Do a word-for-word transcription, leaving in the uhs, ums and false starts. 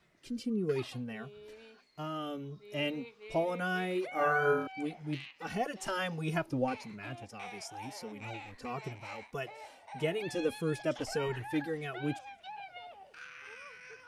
continuation there. Um, and Paul and I are, we, we ahead of time, we have to watch the matches, obviously, so we know what we're talking about. But getting to the first episode and figuring out which